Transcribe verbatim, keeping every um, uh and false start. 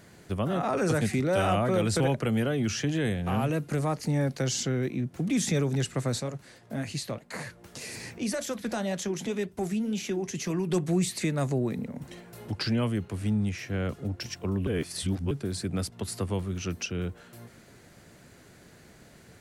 Ale za chwilę. Tak, ale słowo premiera już się dzieje. Nie? Ale prywatnie też i publicznie również profesor, e, historyk. I zacznę od pytania, czy uczniowie powinni się uczyć o ludobójstwie na Wołyniu? Uczniowie powinni się uczyć o ludobójstwie, bo to jest jedna z podstawowych rzeczy